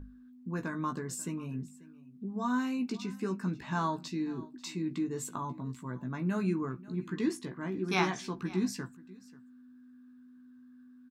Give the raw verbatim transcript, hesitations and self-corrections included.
with our mothers singing. Why did you feel compelled to to do this album for them? I know you were you produced it, right? You were yes. the actual producer. Yeah.